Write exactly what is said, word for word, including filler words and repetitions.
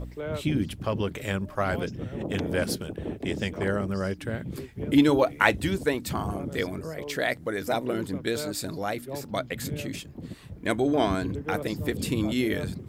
huge public and private investment. Do you think they're on the right track? You know what? I do think, Tom, they're on the right track. But as I've learned in business and life, it's about execution. Number one, I think fifteen years,